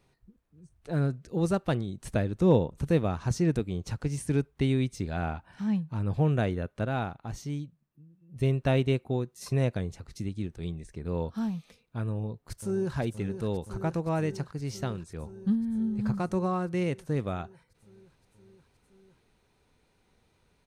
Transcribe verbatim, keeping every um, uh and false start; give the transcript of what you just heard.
あの大雑把に伝えると、例えば走るときに着地するっていう位置が、はい、あの本来だったら足全体でこうしなやかに着地できるといいんですけど、はい、あの靴履いてるとかかと側で着地しちゃうんですよ。でかかと側で例えば